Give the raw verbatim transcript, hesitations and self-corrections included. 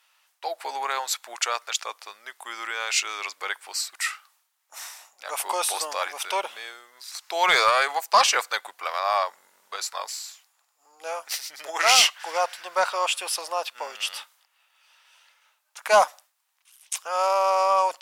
толкова добре му се получават нещата, никой дори нямаше да разбере какво се случва. Някой в кой сезон? Във втори? Ми, втори, да, и в нашия в някои племена, без нас. Да, да, когато не бяха още осъзнати повечето. Mm-hmm. Така, а,